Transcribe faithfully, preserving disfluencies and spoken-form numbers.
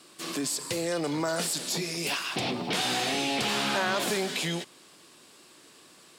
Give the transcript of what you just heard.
This animosity, I think you